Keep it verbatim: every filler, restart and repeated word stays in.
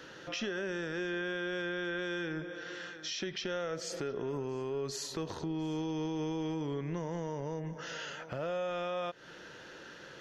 شکست استخونم